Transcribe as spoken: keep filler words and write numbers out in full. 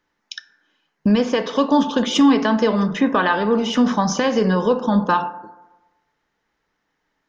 Mais cette reconstruction est interrompue par la Révolution française et ne reprend pas.